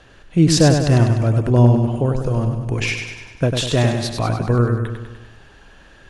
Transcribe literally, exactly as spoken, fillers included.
He sat down by the blown hawthorn bush that stands by the burg.